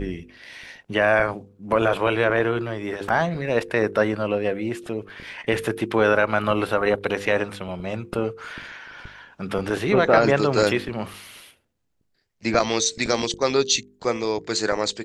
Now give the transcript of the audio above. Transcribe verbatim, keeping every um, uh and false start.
Y ya vu- las vuelve a ver uno y dices, ay, mira, este detalle no lo había visto, este tipo de drama no lo sabría apreciar en su momento. Entonces sí, va Total, cambiando total. muchísimo. Digamos, digamos cuando, chi- cuando pues era más